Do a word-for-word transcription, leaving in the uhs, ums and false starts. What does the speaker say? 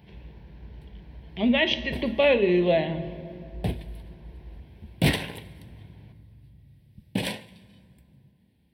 Значит, ты тупорылая.